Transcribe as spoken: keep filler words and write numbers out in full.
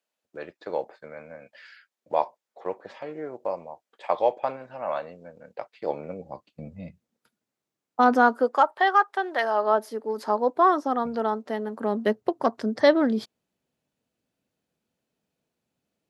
메리트가 없으면은 막 그렇게 살 이유가 막 작업하는 사람 아니면은 딱히 없는 것 같긴 해. 맞아. 그 카페 같은 데 가 가지고 작업하는 음. 사람들한테는 그런 맥북 같은 태블릿이